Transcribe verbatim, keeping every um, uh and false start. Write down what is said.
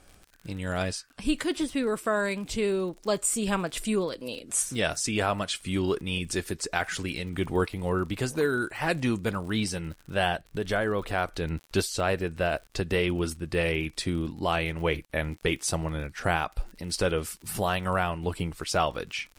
in your eyes? He could just be referring to, let's see how much fuel it needs. Yeah, see how much fuel it needs, if it's actually in good working order, because there had to have been a reason that the gyro captain decided that today was the day to lie in wait and bait someone in a trap instead of flying around looking for salvage.